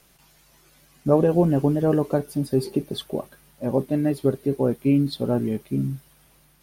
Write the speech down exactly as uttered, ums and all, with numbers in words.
Gaur egun egunero lokartzen zaizkit eskuak, egoten naiz bertigoekin, zorabioekin...